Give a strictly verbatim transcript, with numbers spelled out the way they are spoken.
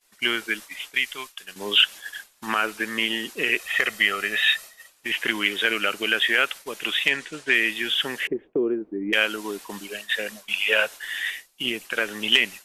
del distrito. Tenemos más de mil eh, servidores distribuidos a lo largo de la ciudad. cuatrocientos de ellos son gestores de diálogo, de convivencia, de movilidad y de Transmilenio.